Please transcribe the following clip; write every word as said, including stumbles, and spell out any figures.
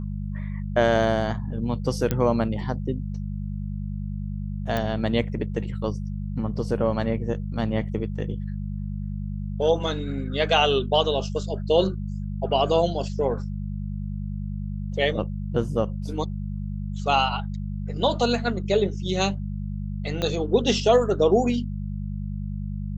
آه المنتصر هو من يحدد آه من يكتب التاريخ، قصدي المنتصر هو من يكتب من يكتب التاريخ. هو من يجعل بعض الأشخاص أبطال وبعضهم أشرار. فاهم؟ بالظبط. الم- فالنقطة اللي احنا بنتكلم فيها إن وجود الشر ضروري